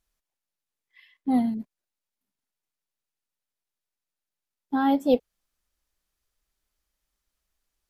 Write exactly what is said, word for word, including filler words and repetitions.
เออใช่ทริป